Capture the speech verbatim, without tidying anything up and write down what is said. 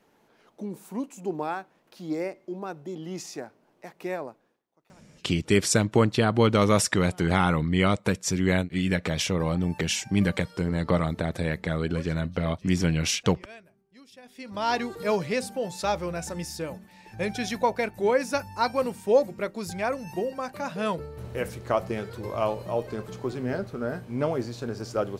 Két év szempontjából, de az azt követő három miatt egyszerűen ide kell sorolnunk, és mind a kettőnél garantált helye kell, hogy legyen ebbe a bizonyos top. E o chefe Mário é o responsável nessa missão. Antes de qualquer coisa, água no fogo para cozinhar um bom macarrão. É ficar atento ao, ao tempo de cozimento, né? Não existe a necessidade de você